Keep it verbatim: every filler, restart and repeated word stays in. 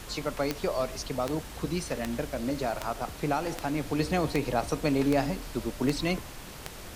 कर पाई थी और इसके बाद वो खुद ही सरेंडर करने जा रहा था। फिलहाल स्थानीय पुलिस ने उसे हिरासत में ले लिया है, क्योंकि पुलिस ने